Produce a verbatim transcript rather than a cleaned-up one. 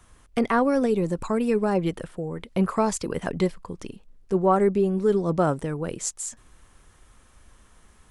An hour later, the party arrived at the ford and crossed it without difficulty, the water being little above their waists.